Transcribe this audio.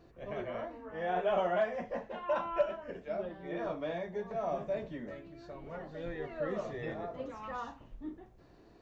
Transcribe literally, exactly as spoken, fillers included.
Oh, we are? Right. Yeah, I know, right? Oh, good job. Yeah, man, good job. Thank you. Thank you so much. Really appreciate it. Thanks, Josh.